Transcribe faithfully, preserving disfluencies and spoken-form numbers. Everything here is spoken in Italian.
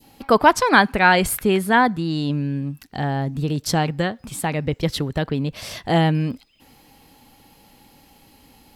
Ecco, qua c'è un'altra estesa di, uh, di Richard, ti sarebbe piaciuta, quindi... Um,